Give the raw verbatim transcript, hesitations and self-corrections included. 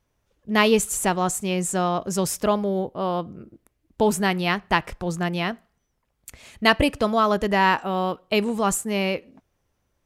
najesť sa vlastne zo, zo stromu uh, poznania, tak poznania. Napriek tomu ale teda uh, Evu vlastne